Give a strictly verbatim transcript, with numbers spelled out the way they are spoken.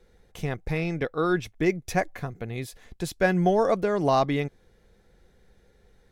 campaign to urge big tech companies to spend more of their lobbying